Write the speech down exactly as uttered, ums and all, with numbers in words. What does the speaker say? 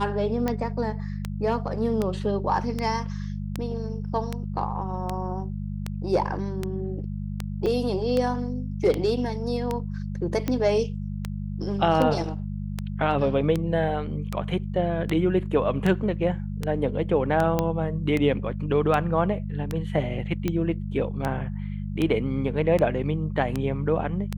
vậy, nhưng mà chắc là do có nhiều nỗi sợ quá thành ra mình không có dám đi những cái um, chuyến đi mà nhiều thử thách như vậy. Ừ, không À, dám. à vậy vậy mình à, có thích à, đi du lịch kiểu ẩm thực nữa kia, là những cái chỗ nào mà địa điểm có đồ đồ ăn ngon ấy là mình sẽ thích đi du lịch kiểu mà đi đến những cái nơi đó để mình trải nghiệm đồ ăn ấy.